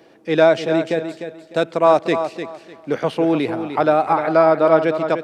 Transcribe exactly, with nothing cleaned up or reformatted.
إلى شركة تتراتك لحصولها على أعلى درجة